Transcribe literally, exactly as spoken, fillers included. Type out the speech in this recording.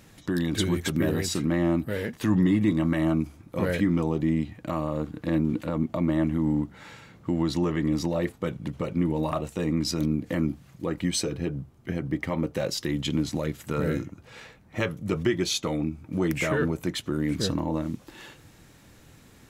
experience with the, the medicine man, right. through meeting a man of right. humility uh, and um, a man who who was living his life, but but knew a lot of things, and and like you said, had had become at that stage in his life the right. have the biggest stone weighed sure. down with experience sure. and all that.